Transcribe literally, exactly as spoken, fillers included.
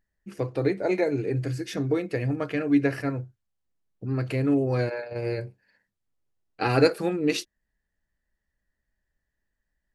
فاضطريت ألجأ للانترسكشن بوينت. يعني هم كانوا بيدخنوا، هم كانوا آه، قعدتهم مش